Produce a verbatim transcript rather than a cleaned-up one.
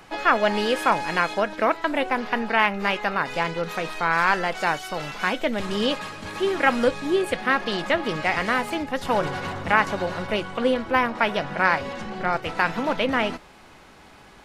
ค่ะวันนี้ส่องอนาคตรถอเมริกันพันแรงในตลาดยานยนต์ไฟฟ้าและจะส่งท้ายกันวันนี้ที่รำลึกยี่สิบห้าปีเจ้าหญิงไดอาน่าสิ้นพระชนม์ราชวงศ์อังกฤษเปลี่ยนแปลงไปอย่างไรรอติดตามทั้งหมดได้ใน